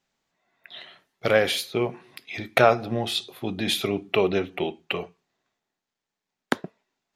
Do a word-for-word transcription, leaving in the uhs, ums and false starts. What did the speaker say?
Presto il Cadmus fu distrutto del tutto.